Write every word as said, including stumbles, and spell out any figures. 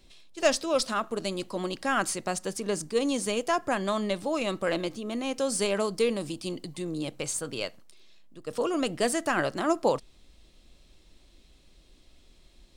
Gjithashtu është hapur dhe një komunikat sipas të cilës G njëzet pranon nevojën për emetimin e eto zero deri në vitin dy mijë e pesëdhjetë. Duke folur me gazetarët në aeroport,